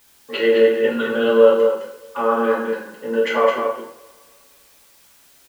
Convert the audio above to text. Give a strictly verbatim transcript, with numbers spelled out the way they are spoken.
located in the middle of Amen in the tropic.